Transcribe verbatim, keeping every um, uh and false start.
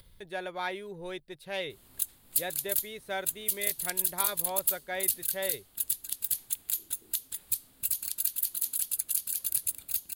जलवायु होइत छै, यद्यपि सर्दीमे ठण्ढा भऽ सकैत छै।